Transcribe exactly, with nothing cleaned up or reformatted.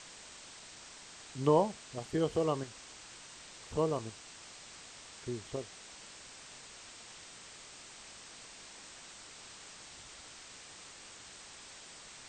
No, ha sido solo a mí, solo a mí, sí, solo.